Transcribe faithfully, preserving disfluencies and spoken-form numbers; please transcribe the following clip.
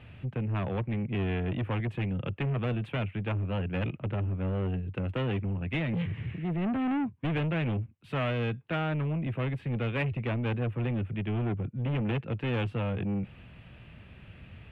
den her ordning øh, i Folketinget, og det har været lidt svært, fordi der har været et valg, og der har været der er stadig ikke nogen regering. Vi venter endnu. Vi venter endnu. Så øh, der er nogen i Folketinget, der rigtig gerne vil have det her forlænget, fordi det udløber lige om lidt, og det er altså en